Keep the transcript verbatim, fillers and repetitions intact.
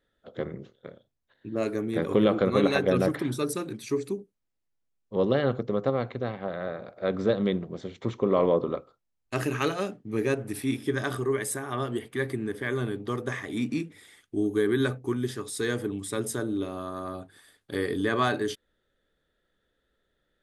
كان لا جميل كان قوي. كل كان كل وكمان، لا انت حاجة لو شفت ناجحة. المسلسل، انت شفته؟ والله أنا كنت بتابع كده آه، أجزاء منه، بس ما شفتوش كله على بعضه، لأ. اخر حلقه بجد في كده، اخر ربع ساعه بقى بيحكي لك ان فعلا الدار ده حقيقي، وجايبين لك كل شخصيه في المسلسل، آه، آه، اللي هي بقى